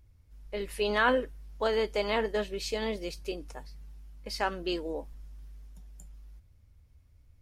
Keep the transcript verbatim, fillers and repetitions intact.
El final puede tener dos visiones distintas, es ambiguo.